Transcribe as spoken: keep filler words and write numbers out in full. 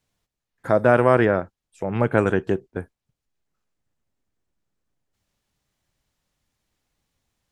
Kader var ya, sonuna kadar hak etti.